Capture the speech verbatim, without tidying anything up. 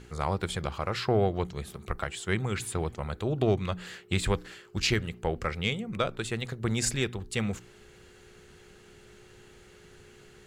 Зал — это всегда хорошо, вот вы прокачиваете свои мышцы, вот вам это удобно. Есть вот учебник по упражнениям, да, то есть они как бы несли эту тему в